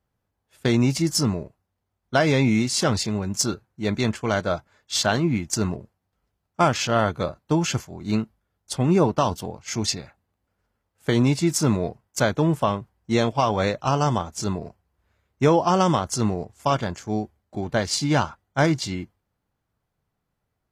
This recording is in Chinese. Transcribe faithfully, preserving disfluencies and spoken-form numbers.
腓尼基字母来源于象形文字演变出来的闪语字母，二十二个都是辅音，从右到左书写。腓尼基字母在东方演化为阿拉玛字母，由阿拉玛字母发展出古代西亚、埃及。